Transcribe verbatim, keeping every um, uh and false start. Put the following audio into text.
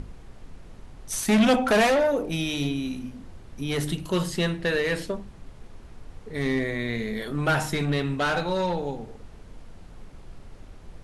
Sí lo creo y, y estoy consciente de eso. Eh, más sin embargo,